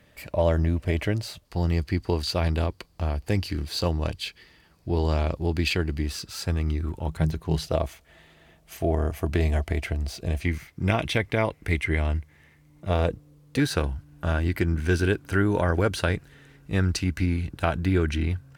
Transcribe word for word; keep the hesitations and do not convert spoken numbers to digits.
all our new patrons. Plenty of people have signed up. Uh, thank you so much. We'll uh, we'll be sure to be sending you all kinds of cool stuff for for being our patrons. And if you've not checked out Patreon, uh, do so. Uh, you can visit it through our website, m t p dot dog.